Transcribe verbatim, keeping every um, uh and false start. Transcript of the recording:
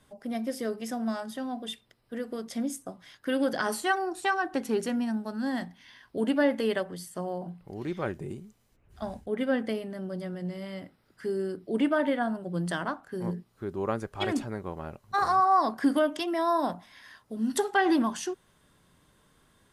그냥 계속 여기서만 수영하고 싶어. 그리고 재밌어. 그리고 아 수영 수영할 때 제일 재밌는 거는 오리발데이라고 있어. 오리발데이? 어 오리발데이는 뭐냐면은 그 오리발이라는 거 뭔지 알아? 어, 그 그 노란색 발에 끼는 차는 거 말, 어, 거야? 어, 어, 그걸 끼면 엄청 빨리 막 슉